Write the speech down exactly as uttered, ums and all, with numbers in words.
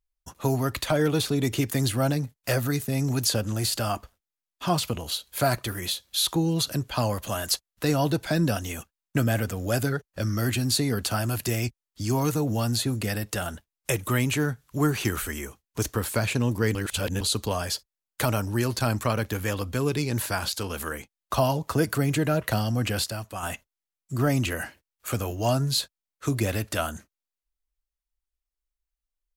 who work tirelessly to keep things running, everything would suddenly stop. Hospitals, factories, schools, and power plants, they all depend on you. No matter the weather, emergency, or time of day, you're the ones who get it done. At Grainger, we're here for you with professional-grade supplies. Count on real-time product availability and fast delivery. Call, click Grainger dot com, or just stop by. Grainger, for the ones who get it done.